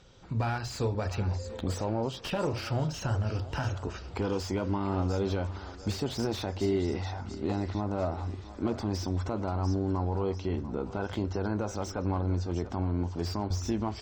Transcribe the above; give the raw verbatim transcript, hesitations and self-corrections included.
با صحبتی ما سلام باش. کروشون صحنه رو ترک گفت. کراسیگا من در اینجا بسیار چیز شکی یعنی که من میتونستم گفته در همون نوارایی که در اینترنت دسترس کرد مردم این پروژکت هم مخلصم.